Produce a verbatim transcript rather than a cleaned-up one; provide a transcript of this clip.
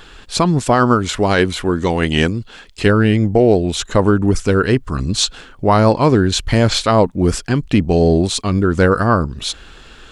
Some farmers' wives were going in, carrying bowls covered with their aprons, while others passed out with empty bowls under their arms.